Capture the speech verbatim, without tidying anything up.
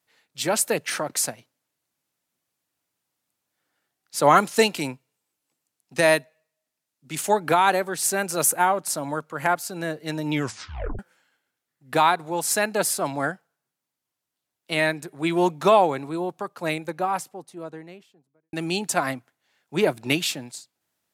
just at truck site. So I'm thinking that before God ever sends us out somewhere, perhaps in the in the near future, God will send us somewhere, and we will go and we will proclaim the gospel to other nations. But in the meantime, we have nations